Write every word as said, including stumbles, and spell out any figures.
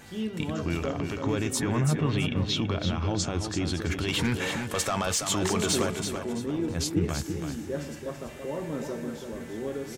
Die frühere Ampelkoalition hatten sie im Zuge einer Haushaltskrise gestrichen, was damals zu bundesweit besten beiden.